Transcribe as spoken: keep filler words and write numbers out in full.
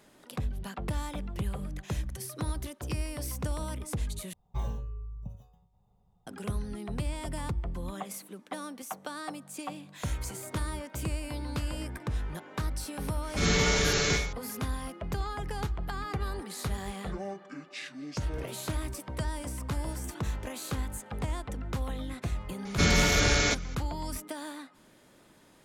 В бокале брют, кто смотрит ее сторис с чуж... Огромный мегаполис, влюблен без памяти. Все знают ее ник, но от чего ее узнает только бармен, мешая. Прощать это искусство, прощаться это больно. И